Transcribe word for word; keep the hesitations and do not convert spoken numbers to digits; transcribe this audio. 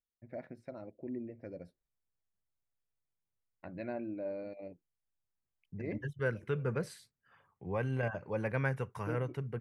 في اخر السنه على كل اللي انت درسته. عندنا ال ايه. ده بالنسبة للطب بس، ولا ولا جامعة القاهرة طب